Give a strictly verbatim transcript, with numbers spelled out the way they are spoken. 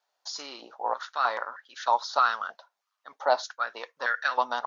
sea or a fire, he fell silent, impressed by the, their elemental